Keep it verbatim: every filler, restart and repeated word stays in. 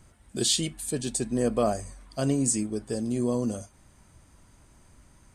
The sheep fidgeted nearby, uneasy with their new owner.